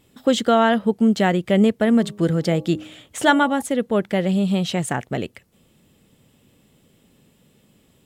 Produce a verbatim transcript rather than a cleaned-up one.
खुशगवार हुक्म जारी करने पर मजबूर हो जाएगी। इस्लामाबाद से रिपोर्ट कर रहे हैं शहजाद मलिक।